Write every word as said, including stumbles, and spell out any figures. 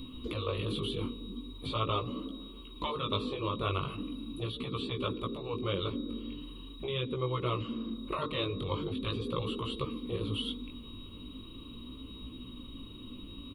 Herra Jeesus, ja saadaan kohdata sinua tänään. Jeesus, kiitos siitä, että puhut meille niin, että me voidaan rakentua yhteisestä uskosta, Jeesus.